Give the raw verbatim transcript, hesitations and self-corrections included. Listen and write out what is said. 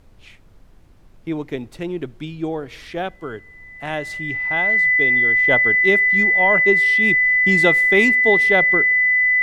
He will continue to be your shepherd as he has been your shepherd. If you are his sheep, he's a faithful shepherd.